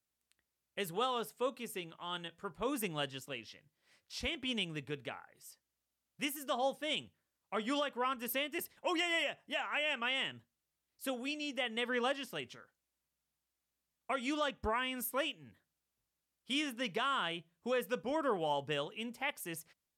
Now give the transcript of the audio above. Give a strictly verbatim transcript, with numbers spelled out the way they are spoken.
as well as focusing on proposing legislation, championing the good guys. This is the whole thing. Are you like Ron DeSantis? Oh, yeah, yeah, yeah. Yeah, I am, I am. So we need that in every legislature. Are you like Brian Slayton? He is the guy who has the border wall bill in Texas